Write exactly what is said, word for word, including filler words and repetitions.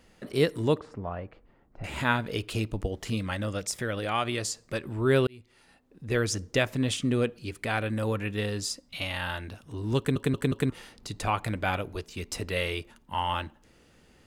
it looks like to have a capable team. I know that's fairly obvious, but really there's a definition to it. You've got to know what it is, and looking, looking, looking, looking to talking about it with you today on